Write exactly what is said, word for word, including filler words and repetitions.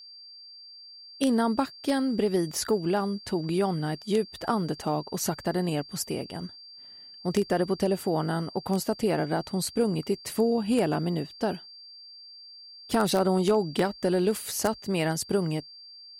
Innan backen bredvid skolan tog Jonna ett djupt andetag och saktade ner på stegen. Hon tittade på telefonen och konstaterade att hon sprungit i två hela minuter. Kanske hade hon joggat eller lufsat mer än sprungit.